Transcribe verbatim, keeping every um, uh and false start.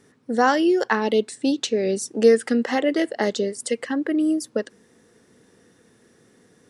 Value-added features give competitive edges to companies with